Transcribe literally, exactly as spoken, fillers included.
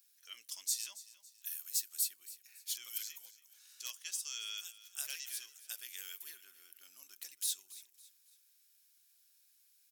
Quand même trente-six ans. Eh oui, c'est possible, oui. De musique, d'orchestre euh, avec, Calypso. Euh, avec euh, oui, le, le, le nom de Calypso, oui.